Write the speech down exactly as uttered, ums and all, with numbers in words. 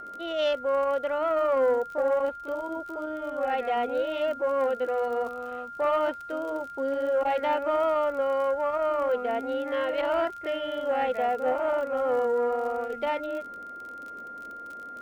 Nebodro, postu puada nebodro, postu puada головой, да не наверстывай, да головой, да не...